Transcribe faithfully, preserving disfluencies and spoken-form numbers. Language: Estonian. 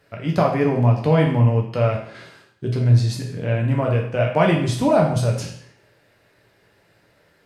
Ida-Virumaal toimunud, ütleme siis niimoodi, et valimistulemused